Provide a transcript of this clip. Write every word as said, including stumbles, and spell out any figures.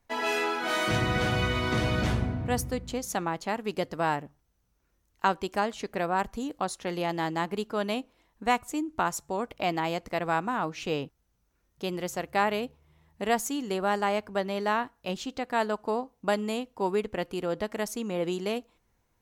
પ્રસ્તુત છે સમાચાર વિગતવાર. આવતીકાલ શુક્રવારથી ઓસ્ટ્રેલિયાના નાગરિકોને વેક્સિન પાસપોર્ટ એનાયત કરવામાં આવશે. કેન્દ્ર સરકારે રસી લેવા લાયક બનેલા એંશી ટકા લોકો બંને કોવિડ પ્રતિરોધક રસી મેળવી લે